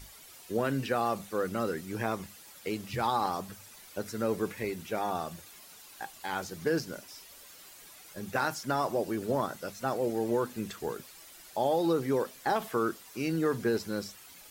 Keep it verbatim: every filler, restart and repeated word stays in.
one job for another. You have a job that's an overpaid job as a business. And that's not what we want. That's not what we're working towards. All of your effort in your business